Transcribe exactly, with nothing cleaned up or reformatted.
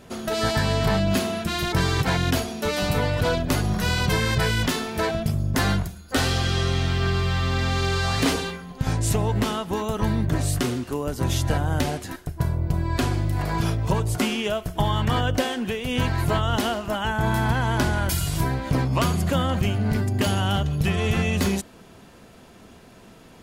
Sag mal, warum bist du in Goserstadt? Hat's dir auf einmal dein Weg verwahrt? Wenn's kein Wind gab, das ist